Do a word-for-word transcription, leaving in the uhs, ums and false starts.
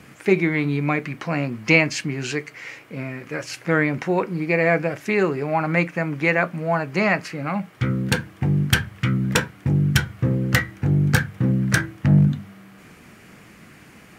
figuring you might be playing dance music, and that's very important. You got to have that feel. You want to make them get up and want to dance, you know.